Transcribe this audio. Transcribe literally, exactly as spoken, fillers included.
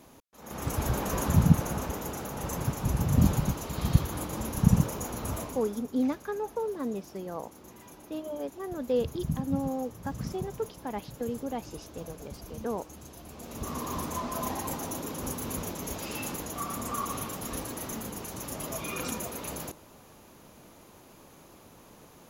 こう田舎の方なんですよ。でなのでいあの学生の時から一人暮らししてるんですけど、